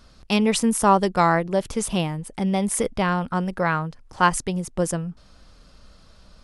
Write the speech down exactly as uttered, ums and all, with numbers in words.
Anderson saw the guard lift his hands and then sit down on the ground, clasping his bosom.